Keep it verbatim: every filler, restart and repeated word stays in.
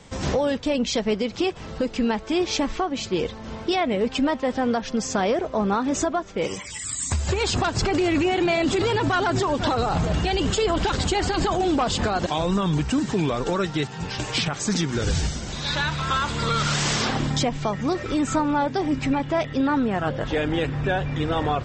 O ölkə inkişaf edir ki, hökuməti şəffaf işləyir. Yəni, hökumət vətəndaşını sayır, ona hesabat verir. beş başqa yer verməyəm ki, yenə balaca otağa. Yəni, iki otaq tikərsənsə on başqadır. Alınan bütün pullar ora getmiş, şəxsi ciblərə. Şəffaflıq. Şəffaflıq insanlarda hökumətə inam yaradır. Cəmiyyətdə inam artır.